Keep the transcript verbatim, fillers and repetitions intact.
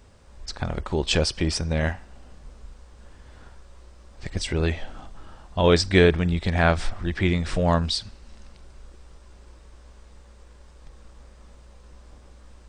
It's kind of a cool chess piece in there. I think it's really always good when you can have repeating forms.